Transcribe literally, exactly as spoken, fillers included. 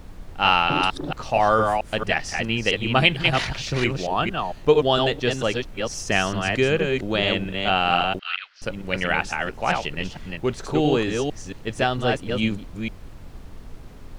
uh, carve a destiny that you might not actually want, but one that just like sounds good when uh, when you're asked a question. And what's cool is it sounds like you